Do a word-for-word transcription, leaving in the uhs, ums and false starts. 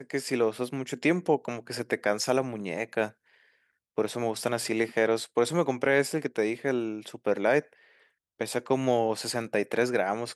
Que si lo usas mucho tiempo, como que se te cansa la muñeca. Por eso me gustan así ligeros. Por eso me compré este que te dije, el Super Light. Pesa como sesenta y tres gramos.